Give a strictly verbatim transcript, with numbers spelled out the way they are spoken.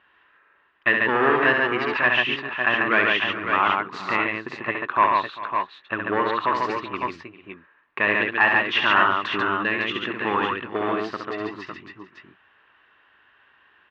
And all that his passion and adoration of Margaret Stanford had cost, and was costing him, gave an added charm to a nature devoid always of subtlety.